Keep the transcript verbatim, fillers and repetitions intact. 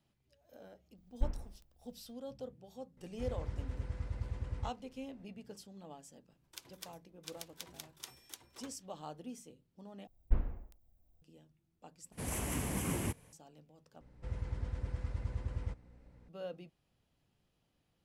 एक बहुत खूबसूरत और बहुत दिलेर औरतें मिली। आप देखें बीबी कुलसूम नवाज साहिबा, जब पार्टी पे बुरा वक्त आया, जिस बहादुरी से उन्होंने किया, पाकिस्तान सालें बहुत कम।